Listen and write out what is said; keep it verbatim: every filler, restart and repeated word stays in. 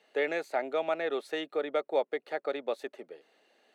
ତେଣେ ସାଙ୍ଗମାନେ ରୋଷେଇ କରିବାକୁ ଅପେକ୍ଷା କରି ବସିଥିବେ।